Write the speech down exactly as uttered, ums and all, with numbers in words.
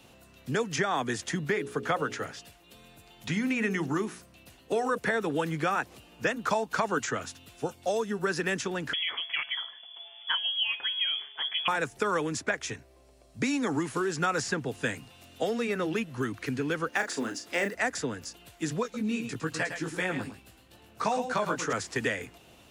No job is too big for CoverTrust. Do you need a new roof or repair the one you got? Then call CoverTrust for all your residential and provide a thorough inspection. Being a roofer is not a simple thing. Only an elite group can deliver excellence, and excellence is what you need to protect your family. Call CoverTrust today